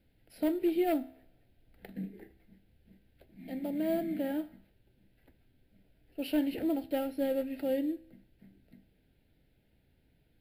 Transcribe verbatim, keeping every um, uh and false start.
Zombie hier. Enderman, wer? Wahrscheinlich immer noch derselbe wie vorhin.